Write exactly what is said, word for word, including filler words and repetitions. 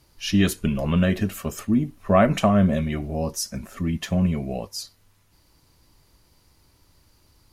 She has been nominated for three Primetime Emmy Awards and three Tony Awards.